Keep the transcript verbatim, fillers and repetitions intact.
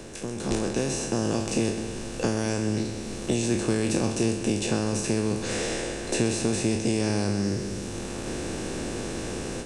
From come with this and update or um, use the query to update the channels table to associate the um,